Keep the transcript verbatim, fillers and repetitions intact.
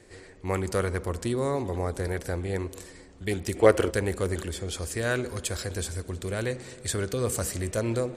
monitores deportivos, vamos a tener también veinticuatro técnicos de inclusión social, ocho agentes socioculturales y sobre todo facilitando